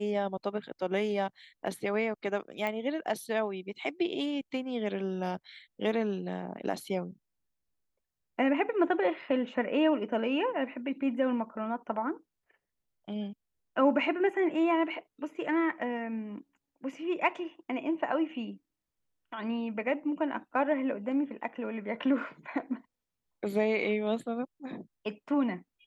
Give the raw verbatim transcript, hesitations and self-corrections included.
مطابخ إيطالية، آسيوية وكده يعني. غير الآسيوي بتحبي ايه تاني غير ال غير ال الآسيوي؟ انا بحب المطابخ الشرقيه والايطاليه، انا بحب البيتزا والمكرونات طبعا. مم. او بحب مثلا ايه يعني، بحب بصي انا أم، بصي في اكل انا انفه قوي فيه، يعني بجد ممكن اكره اللي قدامي في الاكل واللي بياكلوه. زي ايه مثلا؟ التونه.